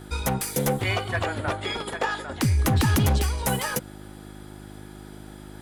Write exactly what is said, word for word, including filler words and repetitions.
Jai Jagannath.